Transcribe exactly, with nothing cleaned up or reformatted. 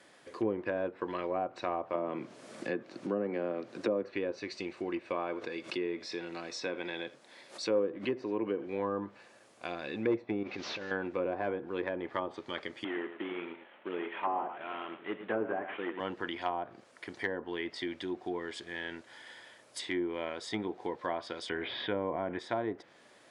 cooling pad for my laptop. Um, it's running a Dell X P S sixteen forty-five with eight gigs and an i seven in it, so it gets a little bit warm. Uh, it makes me concerned, but I haven't really had any problems with my computer being really hot. Um, it does actually run pretty hot comparably to dual cores and to uh, single core processors, so I decided to